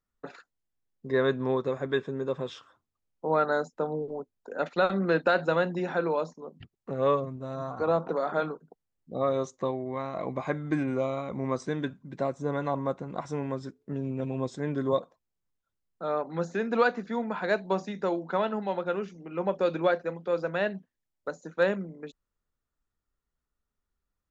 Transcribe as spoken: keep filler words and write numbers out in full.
جامد موت، انا بحب الفيلم ده فشخ. وانا استموت افلام بتاعت زمان دي حلوه اصلا. اه ده. فكرها بتبقى حلو. اه يا اسطى، و- وبحب الممثلين بت- بتاعت زمان عامة أحسن ممثل من الممثلين دلوقتي. آه، الممثلين دلوقتي فيهم حاجات بسيطه، وكمان هم ما كانوش اللي هم بتوع دلوقتي، هم بتوع زمان. بس فاهم مش